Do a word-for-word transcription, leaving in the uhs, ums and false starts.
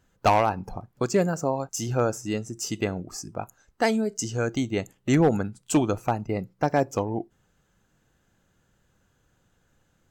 导览团。我记得那时候集合的时间是七点五十吧，但因为集合地点离我们住的饭店大概走路